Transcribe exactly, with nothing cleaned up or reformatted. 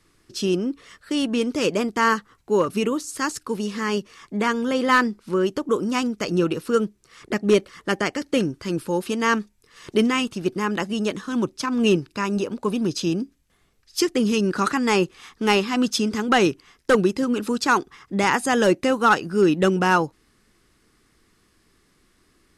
chín khi biến thể Delta của virus SARS-xê o vê hai đang lây lan với tốc độ nhanh tại nhiều địa phương, đặc biệt là tại các tỉnh, thành phố phía Nam. Đến nay thì Việt Nam đã ghi nhận hơn một trăm nghìn ca nhiễm covid mười chín. Trước tình hình khó khăn này, ngày hai mươi chín tháng bảy, Tổng Bí thư Nguyễn Phú Trọng đã ra lời kêu gọi gửi đồng bào